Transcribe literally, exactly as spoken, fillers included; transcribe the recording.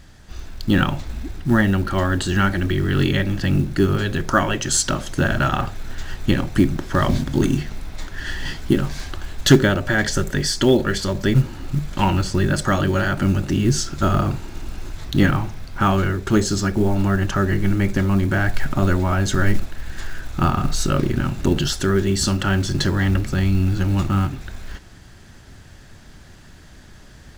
you know, random cards. They're not going to be really anything good. They're probably just stuff that, uh, you know, people probably, you know, took out of packs that they stole or something. Honestly, that's probably what happened with these. Uh, you know, how are places like Walmart and Target going to make their money back otherwise, right? Uh, so, you know, they'll just throw these sometimes into random things and whatnot.